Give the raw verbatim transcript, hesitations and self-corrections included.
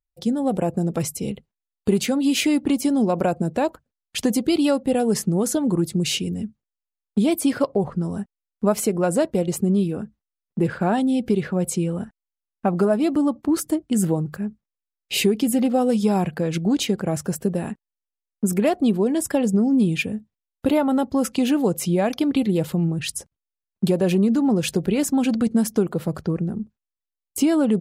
кинул обратно на постель. Причем еще и притянул обратно так, что теперь я упиралась носом в грудь мужчины. Я тихо охнула, во все глаза пялись на нее. Дыхание перехватило, а в голове было пусто и звонко. Щеки заливала яркая, жгучая краска стыда. Взгляд невольно скользнул ниже, прямо на плоский живот с ярким рельефом мышц. Я даже не думала, что пресс может быть настолько фактурным. Тело